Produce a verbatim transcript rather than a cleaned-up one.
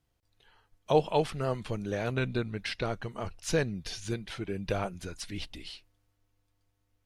Auch Aufnahmen von Lernenden mit starkem Akzent sind für den Datensatz wichtig.